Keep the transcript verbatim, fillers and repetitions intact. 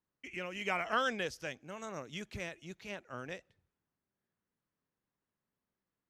you know, you got to earn this thing. No, no, no. You can't, you can't earn it.